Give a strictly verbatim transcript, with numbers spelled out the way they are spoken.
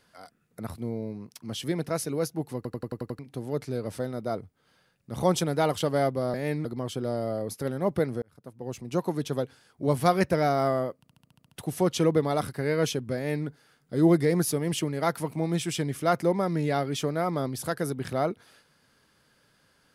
אנחנו משווים את ראסל ווסטברוק כבר טובות לרפאל נדל. נכון שנדל עכשיו היה באין הגמר של האוסטרליאן אופן וחטף בראש מג'וקוביץ', אבל הוא עבר את התקופות שלו במהלך הקריירה שבהן היו רגעים מסוימים שהוא נראה כבר כמו מישהו שנפלט, לא מהמאייה הראשונה, מהמשחק הזה בכלל.